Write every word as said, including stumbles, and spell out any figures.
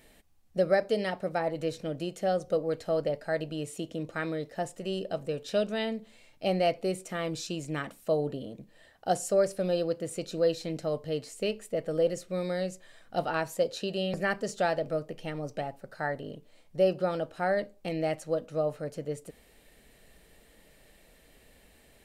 The rep did not provide additional details, but we're told that Cardi B is seeking primary custody of their children and that this time she's not folding. A source familiar with the situation told Page Six that the latest rumors of Offset cheating is not the straw that broke the camel's back for Cardi. They've grown apart, and that's what drove her to this decision.